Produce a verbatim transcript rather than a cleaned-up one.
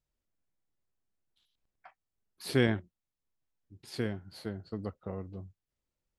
Sì, sì, sì, sono d'accordo.